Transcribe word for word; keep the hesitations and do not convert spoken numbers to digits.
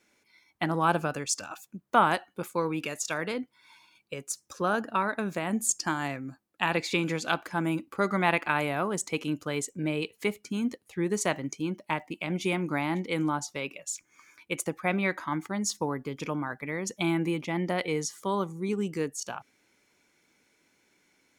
and a lot of other stuff. But before we get started, it's plug our events time. AdExchanger's upcoming Programmatic I O is taking place May fifteenth through the seventeenth at the M G M Grand in Las Vegas. It's the premier conference for digital marketers, and the agenda is full of really good stuff.